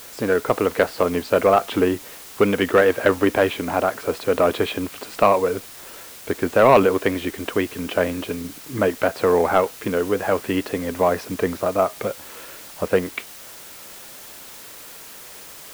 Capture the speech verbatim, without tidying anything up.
you know, a couple of guests on, you've said, well, actually, wouldn't it be great if every patient had access to a dietitian to start with? Because there are little things you can tweak and change and make better or help, you know, with healthy eating advice and things like that. But I think